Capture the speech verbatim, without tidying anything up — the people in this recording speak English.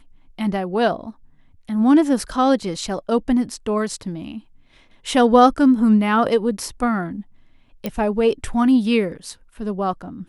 And I will. And one of those colleges shall open its doors to me, shall welcome whom now it would spurn, if I wait twenty years for the welcome.